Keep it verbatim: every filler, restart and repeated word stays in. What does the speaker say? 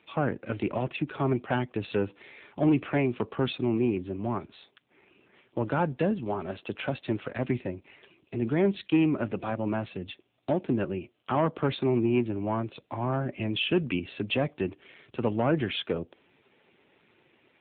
part of the all-too-common practice of only praying for personal needs and wants. Well, God does want us to trust Him for everything. In the grand scheme of the Bible message, ultimately, our personal needs and wants are and should be subjected to the larger scope